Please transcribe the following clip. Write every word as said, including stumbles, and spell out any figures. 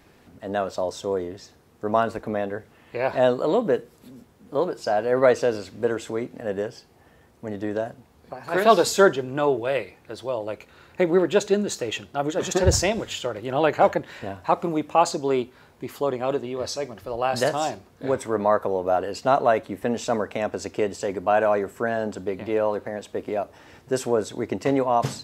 and now it's all Soyuz. Reminds the commander. Yeah. And a little bit, a little bit sad. Everybody says it's bittersweet, and it is when you do that. I Chris? felt a surge of no way as well. Like, hey, we were just in the station. I, was, I just had a sandwich, sort of. You know, like how can yeah. how can we possibly be floating out of the U S segment for the last That's time? What's yeah. remarkable about it. It's not like you finish summer camp as a kid, say goodbye to all your friends, a big yeah. deal. Your parents pick you up. This was we continue ops.